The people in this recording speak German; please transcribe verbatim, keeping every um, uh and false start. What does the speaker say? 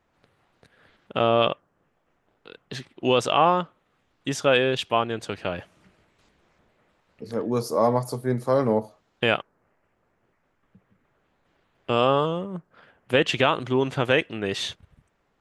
Äh, U S A, Israel, Spanien, Türkei. Ja, U S A macht es auf jeden Fall noch. Ja. Äh, welche Gartenblumen verwelken nicht?